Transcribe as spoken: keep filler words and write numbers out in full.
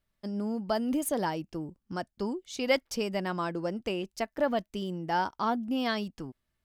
ಅನ್ನು ಬಂಧಿಸಲಾಯಿತು ಮತ್ತು ಶಿರಚ್ಛೇದನ ಮಾಡುವಂತೆ ಚಕ್ರವರ್ತಿಯಿಂದ ಆಜ್ಞೆಯಾಯಿತು.